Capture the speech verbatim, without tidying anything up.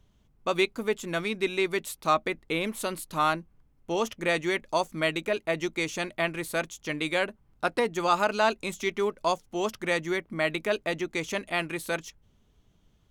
ਭਵਿੱਖ ਵਿੱਚ ਨਵੀਂ ਦਿੱਲੀ ਵਿੱਚ ਸਥਾਪਿਤ ਏਮਸ ਸੰਸਥਾਨ, post graduate of medical education and research, Chandigarh ਅਤੇ Jawahar Lal institute of post graduate medical education and research